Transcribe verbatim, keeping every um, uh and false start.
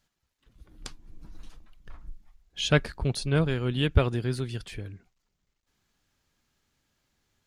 Chaque conteneur est relié par des réseaux virtuels.